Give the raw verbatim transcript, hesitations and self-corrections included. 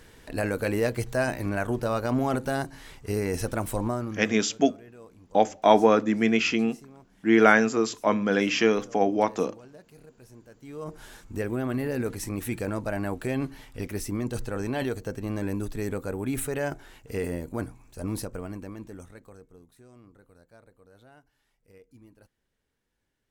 And he spoke of our diminishing reliances on Malaysia for water. De alguna manera lo que significa, ¿no?, para Neuquén el crecimiento extraordinario que está teniendo la industria hidrocarburífera. Eh, bueno, se anuncia permanentemente los récords de producción, récord de acá, récord de allá, eh, y mientras